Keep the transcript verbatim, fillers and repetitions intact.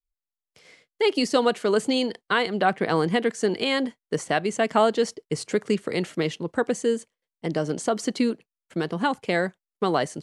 Thank you so much for listening. I am Doctor Ellen Hendrickson, and The Savvy Psychologist is strictly for informational purposes and doesn't substitute for mental health care from a licensed